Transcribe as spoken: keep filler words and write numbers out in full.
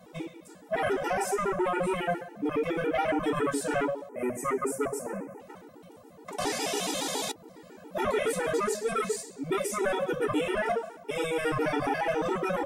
And that's number one here. We'll give it about a minute or so and see what this looks like. Okay, so I just finished mixing up the banana and I added a little bit of